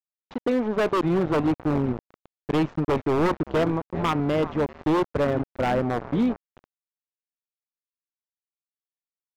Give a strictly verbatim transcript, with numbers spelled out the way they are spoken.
Tem os jogadores ali com três vírgula cinquenta e oito, que é uma média ok para M L B.